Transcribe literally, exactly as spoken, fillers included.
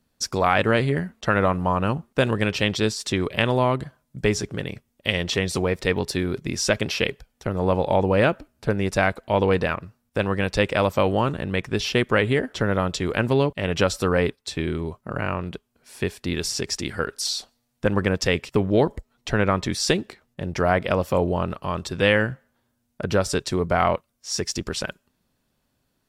Let's glide right here, turn it on mono. Then we're going to change this to analog basic mini and change the wavetable to the second shape. Turn the level all the way up, turn the attack all the way down. Then we're going to take L F O one and make this shape right here, turn it on to envelope and adjust the rate to around fifty to sixty hertz. Then we're going to take the warp, turn it on to sync and drag L F O one onto there, adjust it to about sixty percent.